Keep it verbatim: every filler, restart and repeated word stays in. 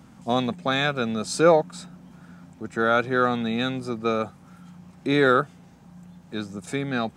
on the plant, and the silks, which are out here on the ends of the ear, is the female